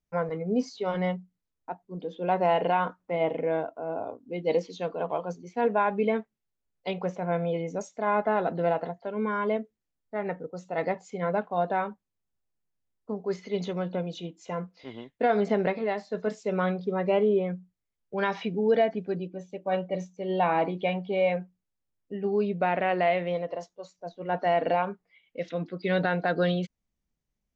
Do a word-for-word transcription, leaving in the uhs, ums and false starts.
mandano in missione appunto sulla Terra per uh, vedere se c'è ancora qualcosa di salvabile. È in questa famiglia disastrata, la, dove la trattano male, tranne per questa ragazzina Dakota, con cui stringe molto amicizia. Mm-hmm. Però mi sembra che adesso forse manchi magari una figura tipo di queste qua interstellari, che anche lui barra lei viene trasposta sulla Terra e fa un pochino da antagonista